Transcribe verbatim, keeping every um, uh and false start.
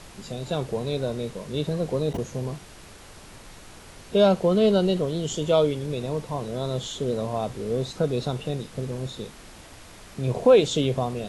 以前像国内的那种，你以前在国内读书吗？对啊，国内的那种应试教育，你每年会考同样的试的话，比如特别像偏理科的东西，你会是一方面，